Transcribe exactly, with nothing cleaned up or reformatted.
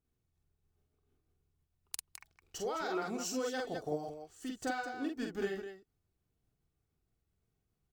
Toa a n'ahosuo yɛ kɔkɔɔ, fitaa ne bibire.